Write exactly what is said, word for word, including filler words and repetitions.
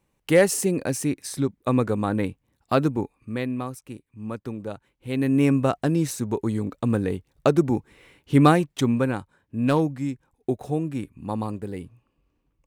ꯀꯦꯆꯁꯤꯡ ꯑꯁꯤ ꯁ꯭ꯂꯨꯞ ꯑꯃꯒ ꯃꯥꯟꯅꯩ, ꯑꯗꯨꯕꯨ ꯃꯦꯟꯃꯥꯁꯠꯀꯤ ꯃꯇꯨꯡꯗ ꯍꯦꯟꯅ ꯅꯦꯝꯕ ꯑꯅꯤꯁꯨꯕ ꯎꯌꯨꯡ ꯑꯃ ꯂꯩ, ꯑꯗꯨꯕꯨ ꯍꯤꯃꯥꯏ ꯆꯨꯝꯕꯅ ꯅꯧꯒꯤ ꯎꯈꯣꯡꯒꯤ ꯃꯃꯥꯡꯗ ꯂꯩ꯫